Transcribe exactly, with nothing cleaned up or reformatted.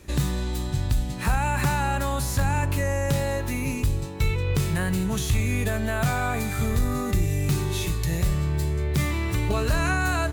母の叫び、何も知らないふりして笑